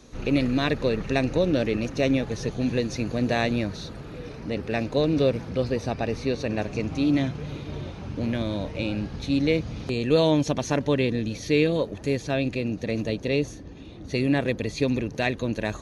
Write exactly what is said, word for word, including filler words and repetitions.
En el marco del Plan Cóndor, en este año que se cumplen cincuenta años del Plan Cóndor, dos desaparecidos en la Argentina, uno en Chile. Eh, luego vamos a pasar por el liceo. Ustedes saben que en treinta y tres se dio una represión brutal contra